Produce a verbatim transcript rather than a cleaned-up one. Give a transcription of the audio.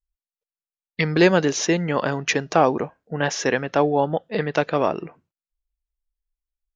Emblema del segno è un centauro, un essere metà uomo e metà cavallo.